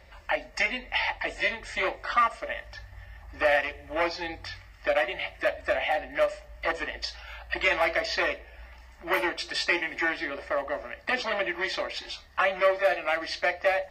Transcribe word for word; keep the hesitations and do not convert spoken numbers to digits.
I didn't, I didn't feel confident that it wasn't, that I didn't, that, that I had enough evidence. Again, like I said, whether it's the state of New Jersey or the federal government, there's limited resources. I know that and I respect that.